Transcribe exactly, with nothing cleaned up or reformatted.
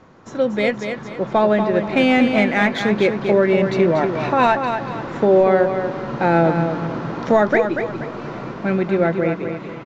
Little bits will fall into the pan and actually get poured into our pot for um, for our gravy when we do our gravy.